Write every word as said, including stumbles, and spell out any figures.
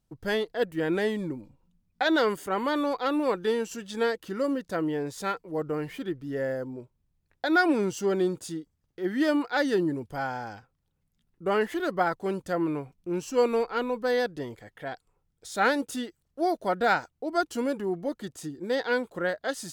pɛn aduanan enum. Ɛna mframa no anoɔden nso gyina kilomita mmiɛnsa wɔ dɔnhwere biara mu. Ɛnam nsuo no nti, ewiem ayɛ nwunu paa. Dɔnhwere baako ntam no, nsuo no ano bɛyɛ den kakra. Saa nti, wokɔda a, wobɛtumi de wo bokiti ne ankorɛ asisi